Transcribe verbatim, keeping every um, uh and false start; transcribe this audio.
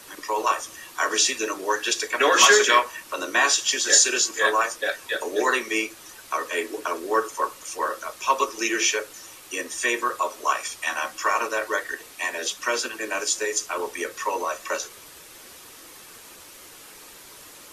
I'm pro-life. I received an award just a couple Nor of months ago you. from the Massachusetts yeah. Citizen yeah. for Life, yeah. Yeah. awarding yeah. me a, a, an award for, for a public leadership in favor of life. And I'm proud of that record. And as President of the United States, I will be a pro-life president.